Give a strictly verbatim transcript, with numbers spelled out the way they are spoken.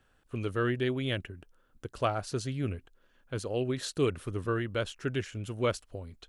From the very day we entered, the class as a unit has always stood for the very best traditions of West Point.